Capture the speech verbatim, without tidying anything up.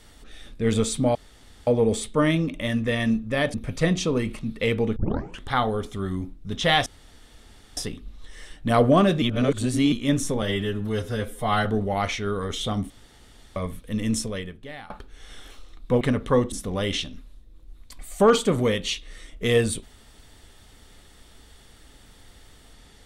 There's a small a little spring, and then that's potentially able to power through the chassis. Now, one of these is insulated with a fiber washer or some of an insulative gap, but we can approach installation. First of which is